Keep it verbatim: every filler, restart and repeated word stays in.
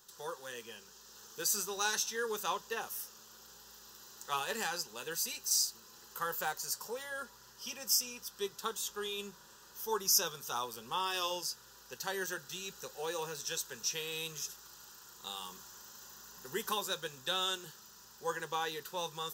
Sport wagon. This is the last year without D E F. Uh, it has leather seats. Carfax is clear. Heated seats. Big touchscreen. forty-seven thousand miles. The tires are deep. The oil has just been changed. Um, the recalls have been done. We're going to buy you a twelve month